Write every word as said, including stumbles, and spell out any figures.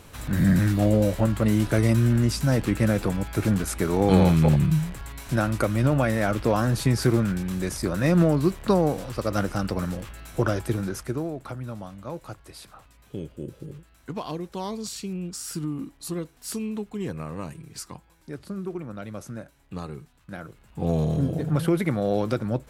うん、もう本当にいい加減にしないといけないと思ってるんですけど、うん、なんか目の前にあると安心するんですよね。もうずっと坂谷さんのところにもおられてるんですけど、紙の漫画を買ってしまう。ほうほうほう。やっぱあると安心する。それは積んどくにはならないんですか？いや、積んどくにもなりますね。なるなる。おで、まあ、正直もうだって持っ